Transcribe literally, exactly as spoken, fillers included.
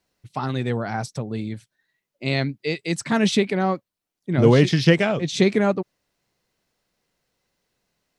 finally they were asked to leave. And it, it's kind of shaken out, you know, the way it should shake out. It's shaken out the